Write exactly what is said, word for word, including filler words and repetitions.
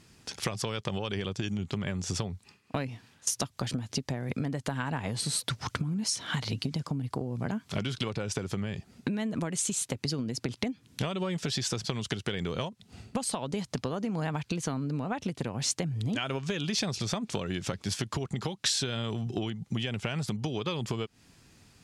For han sa jo at han var det hele tiden utom en sesong. Oi, stakkars Matthew Perry. Men dette her er jo så stort, Magnus. Herregud, jeg kommer ikke over det. Ja, du skulle vært her i stedet for meg. Men var det siste episoden de spilte inn? Ja, det var inför sista episoden de skulle spela in då, ja. Hva sa de etterpå da? Det må ha vært litt sånn, det må ha vært litt rar stemning. Ja, det var veldig känslosamt var det ju faktiskt. För Courtney Cox och Jennifer Aniston, båda de två